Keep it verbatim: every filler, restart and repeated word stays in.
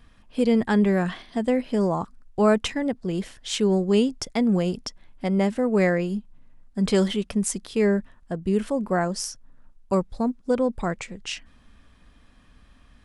Hidden under a heather hillock or a turnip leaf, she will wait and wait and never weary until she can secure a beautiful grouse or plump little partridge.